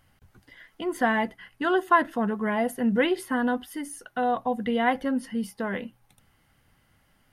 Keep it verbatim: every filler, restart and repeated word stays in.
Inside, you'll find photographs and brief synopses of the item's history.